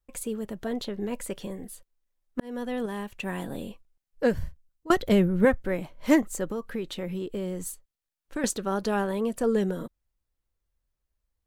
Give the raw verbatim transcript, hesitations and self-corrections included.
taxi with a bunch of Mexicans. My mother laughed dryly. Ugh, what a reprehensible creature he is. First of all, darling, it's a limo.